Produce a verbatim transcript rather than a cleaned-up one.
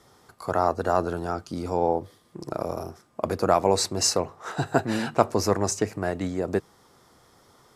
akorát dát do nějakého, aby to dávalo smysl. Hmm. Ta pozornost těch médií, aby